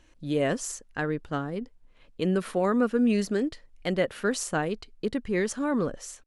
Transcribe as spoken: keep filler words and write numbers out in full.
"Yes," I replied, "in the form of amusement, and at first sight it appears harmless.